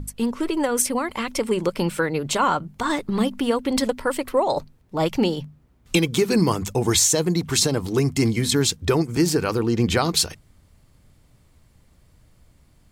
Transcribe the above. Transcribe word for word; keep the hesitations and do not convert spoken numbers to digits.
including those who aren't actively looking for a new job but might be open to the perfect role, like me. In a given month, over seventy percent of LinkedIn users don't visit other leading job sites.